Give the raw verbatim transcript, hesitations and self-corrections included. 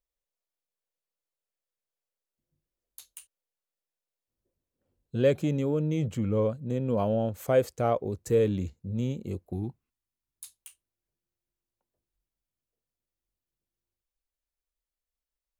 Lẹ́kí ni ó ní jùlọ nínú àwọn five star hòtẹ́ẹ̀lì ní Èkó.